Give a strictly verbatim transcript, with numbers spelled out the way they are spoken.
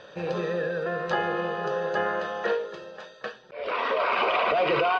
Thank you, Doc.